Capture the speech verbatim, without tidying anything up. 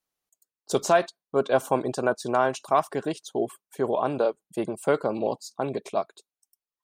Zurzeit wird er vom Internationalen Strafgerichtshof für Ruanda wegen Völkermords angeklagt.